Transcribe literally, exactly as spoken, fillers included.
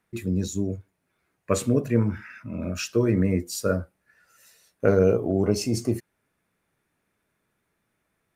внизу. Посмотрим, что имеется у Российской Федерации.